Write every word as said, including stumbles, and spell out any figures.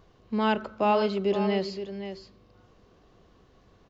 марк палыч бернес